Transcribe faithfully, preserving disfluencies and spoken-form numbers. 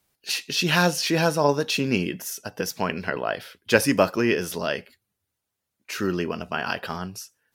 she, she has she has all that she needs at this point in her life. Jessie Buckley is like truly one of my icons.